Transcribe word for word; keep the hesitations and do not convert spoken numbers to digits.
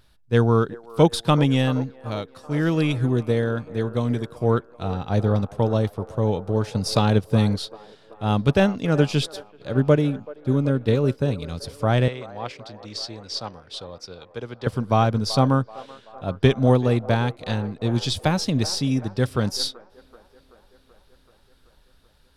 There were folks coming in uh, clearly who were there. They were going to the court uh, either on the pro-life or pro-abortion side of things. Um, but then, you know, there's just everybody doing their daily thing. You know, it's a Friday in Washington, D C in the summer, so it's a bit of a different vibe in the summer, a bit more laid back, and it was just fascinating to see the difference